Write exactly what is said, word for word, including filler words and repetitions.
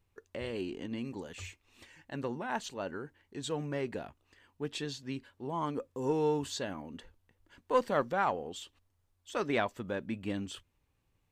A in English. And the last letter is omega, which is the long O sound. Both are vowels, so the alphabet begins